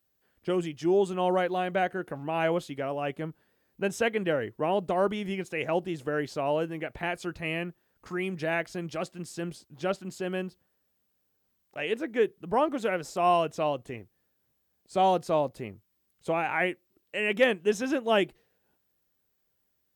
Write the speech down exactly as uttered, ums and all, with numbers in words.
Josie Jewell's an all-right linebacker, come from Iowa, so you got to like him. Then secondary, Ronald Darby, if he can stay healthy, is very solid. Then you got Pat Surtain, Kareem Jackson, Justin Sims, Justin Simmons. Like, it's a good – the Broncos have a solid, solid team. Solid, solid team. So I, I – and again, this isn't like